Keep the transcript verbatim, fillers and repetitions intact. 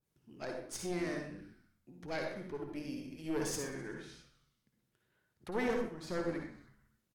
like ten black people to be U S senators. Three of them were serving